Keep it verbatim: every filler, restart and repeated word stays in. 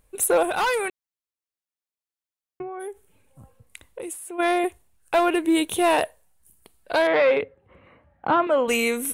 So I don't know. I swear, I want to be a cat. Alright, I'm gonna leave.